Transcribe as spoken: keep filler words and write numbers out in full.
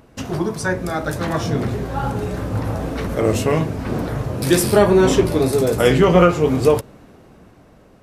Буду писать на такой машинке. Хорошо. Без права на ошибку называется. А еще хорошо.